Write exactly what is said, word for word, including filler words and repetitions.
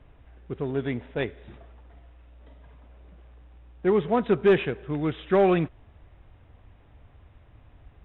with a living faith. There was once a bishop who was strolling